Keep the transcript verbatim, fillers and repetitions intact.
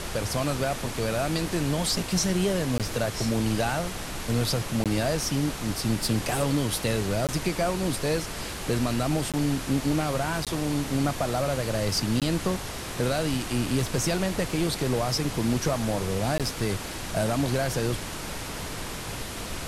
personas, ¿verdad? Porque verdaderamente no sé qué sería de nuestra comunidad, de nuestras comunidades sin, sin, sin cada uno de ustedes, ¿verdad? Así que cada uno de ustedes les mandamos un, un, un abrazo, un, una palabra de agradecimiento, ¿verdad? Y, y, y especialmente a aquellos que lo hacen con mucho amor, ¿verdad? Este, eh, damos gracias a Dios